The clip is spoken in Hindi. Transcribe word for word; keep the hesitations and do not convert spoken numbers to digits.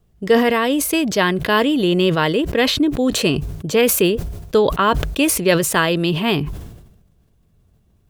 गहराई से जानकारी लेने वाले प्रश्न पूछें, जैसे तो आप किस व्यवसाय में हैं?